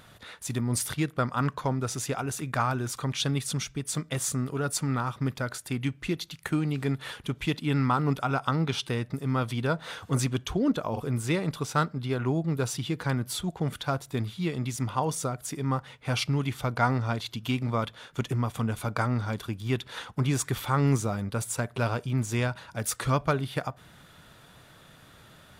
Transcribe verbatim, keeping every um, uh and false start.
Sie demonstriert beim Ankommen, dass es ihr alles egal ist, kommt ständig zum spät zum Essen oder zum Nachmittagstee, düpiert die Königin, düpiert ihren Mann und alle Angestellten immer wieder. Und sie betont auch in sehr interessanten Dialogen, dass sie hier keine Zukunft hat, denn hier in diesem Haus, sagt sie immer, herrscht nur die Vergangenheit, die Gegenwart wird immer von der Vergangenheit regiert. Und dieses Gefangensein, das zeigt Larraín sehr als körperliche Ab